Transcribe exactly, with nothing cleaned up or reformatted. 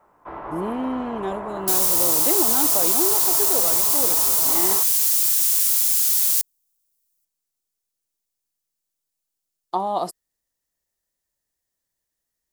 うーん、なるほどなるほど。でもなんかいろんな職業がありそうですよね。ああ、